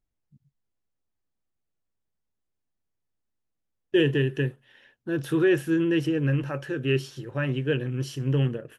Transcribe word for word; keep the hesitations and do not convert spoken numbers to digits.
对对对，那除非是那些人他特别喜欢一个人行动的，